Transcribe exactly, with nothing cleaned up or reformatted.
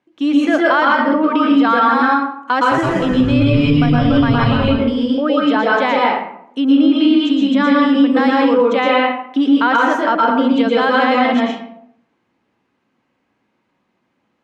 किस अद तोड़ी जाना अस इन्ने मनी माइंड नी होई जाचै, इन्नी भी चीजां नी बनाई ओड़चै कि अस अपनी जगह गै नश